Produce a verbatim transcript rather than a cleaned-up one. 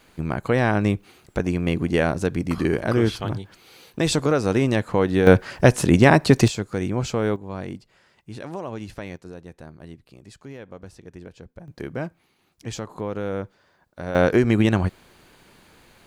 már kajálni, pedig még ugye az ebédidő előtt. Na és akkor az a lényeg, hogy egyszer így átjött, és akkor így mosolyogva, így, és valahogy így feljött az egyetem egyébként. És akkor ebbe a beszélgetésbe csöppentőbe, és akkor ő még ugye nem hagy